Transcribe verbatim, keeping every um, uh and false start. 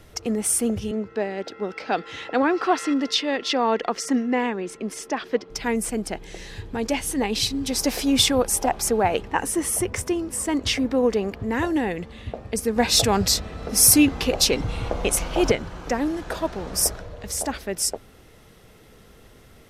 in the singing bird will come. Now I'm crossing the churchyard of St Mary's in Stafford town centre. My destination just a few short steps away. That's a sixteenth century building now known as the restaurant The Soup Kitchen. It's hidden down the cobbles of Stafford's